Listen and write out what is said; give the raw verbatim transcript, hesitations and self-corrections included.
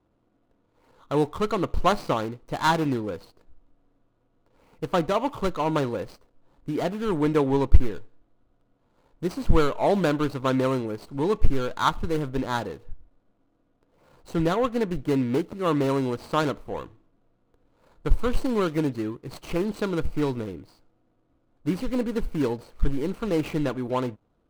I will click on the plus sign to add a new list. If I double click on my list, the editor window will appear. This is where all members of my mailing list will appear after they have been added. So now we're going to begin making our mailing list sign-up form. The first thing we're going to do is change some of the field names. These are going to be the fields for the information that we want to